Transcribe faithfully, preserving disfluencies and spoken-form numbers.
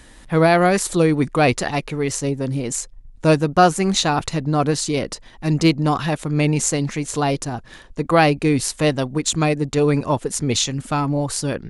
Her arrows flew with greater accuracy than his, though the buzzing shaft had not as yet, and did not have for many centuries later, the grey goose feather which made the doing of its mission far more certain.